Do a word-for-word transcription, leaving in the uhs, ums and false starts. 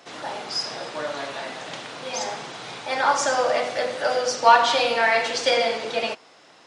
claims. Borderline diabetic. Yeah. And also, if, if those watching are interested in getting